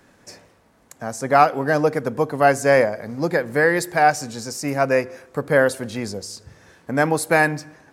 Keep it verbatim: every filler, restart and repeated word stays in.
Uh, so God, we're going to look at the book of Isaiah and look at various passages to see how they prepare us for Jesus. And then we'll spend